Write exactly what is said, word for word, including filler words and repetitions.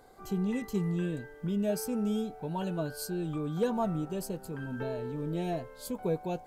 听你的听你，明年是你，我妈里嘛是有一嘛米的些做么呗，有呢是乖乖